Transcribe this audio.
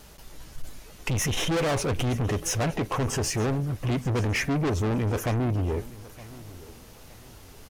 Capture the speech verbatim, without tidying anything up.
Die sich hieraus ergebende zweite Konzession blieb über den Schwiegersohn in der Familie.